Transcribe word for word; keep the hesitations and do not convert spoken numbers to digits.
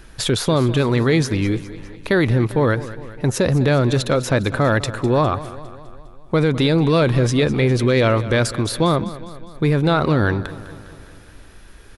Mister Slum gently raised the youth, carried him forth, and set him down just outside the car to cool off. Whether the young blood has yet made his way out of Bascom Swamp, we have not learned.